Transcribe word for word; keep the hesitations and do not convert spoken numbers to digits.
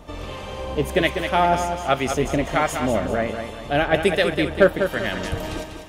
It's gonna cost, obviously it's gonna cost more, right? And I think that would be perfect for him.